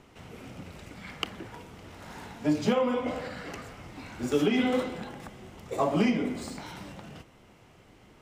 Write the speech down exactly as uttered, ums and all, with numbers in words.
This gentleman is a leader of leaders.